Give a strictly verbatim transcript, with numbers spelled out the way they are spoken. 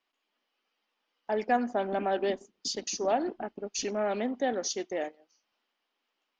Alcanzan la madurez sexual aproximadamente a los siete años.